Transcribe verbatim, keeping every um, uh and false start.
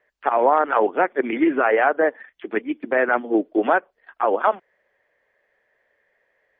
تاوان او غټه ملي ضایعه ده چې په دې کې باید هم حکومت او هم